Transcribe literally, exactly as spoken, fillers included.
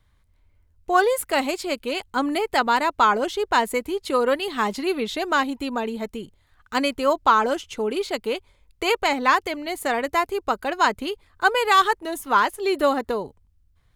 Police કહે છે કે, અમને તમારા પાડોશી પાસેથી ચોરોની હાજરી વિશે માહિતી મળી હતી અને તેઓ પાડોશ છોડી શકે તે પહેલાં તેમને સરળતાથી પકડવાથી અમે રાહતનો શ્વાસ લીધો હતો.